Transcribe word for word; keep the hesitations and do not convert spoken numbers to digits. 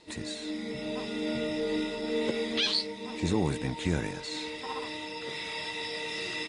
She's always been curious.